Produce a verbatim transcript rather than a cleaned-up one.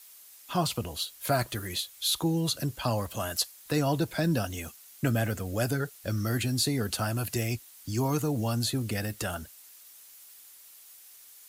Hospitals, factories, schools, and power plants, they all depend on you. No matter the weather, emergency, or time of day, you're the ones who get it done.